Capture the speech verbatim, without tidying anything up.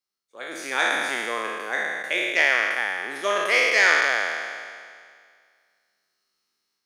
So I can see, I can see him going in there. Takedown time. He's going to takedown time.